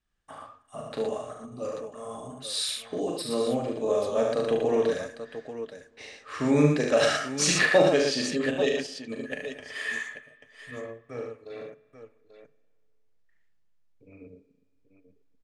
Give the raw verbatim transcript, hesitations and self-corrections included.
あとは何だろうな、スポーツの能力が上がったところで、ふーんって感じかもしれないですね。なんだろうね。うん